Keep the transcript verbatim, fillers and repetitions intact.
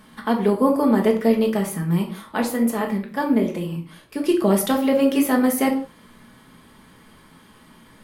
अब लोगों को मदद करने का समय और संसाधन कम मिलते हैं क्योंकि कॉस्ट ऑफ लिविंग की समस्या